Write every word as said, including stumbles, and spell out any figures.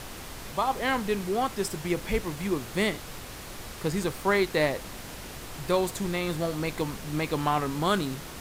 Bob Arum didn't want this to be a pay-per-view event because he's afraid that those two names won't make a make amount of money